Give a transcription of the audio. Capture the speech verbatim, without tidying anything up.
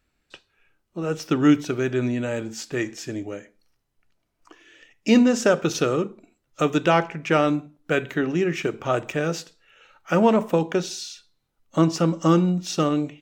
Well, that's the roots of it in the United States anyway. In this episode of the Doctor John Bedker Leadership Podcast, I want to focus on some unsung